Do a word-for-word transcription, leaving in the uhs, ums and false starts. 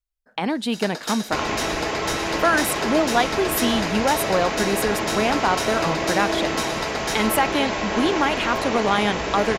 energy going to come from? First, we'll likely see U S oil producers ramp up their own production. And second, we might have to rely on other